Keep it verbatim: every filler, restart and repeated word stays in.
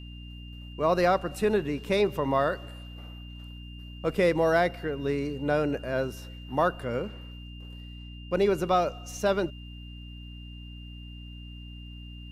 Well, the opportunity came for Mark, okay, more accurately known as Marco, when he was about seven.